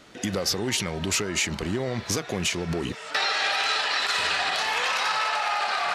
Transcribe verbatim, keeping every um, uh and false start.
и досрочно удушающим приемом закончила бой.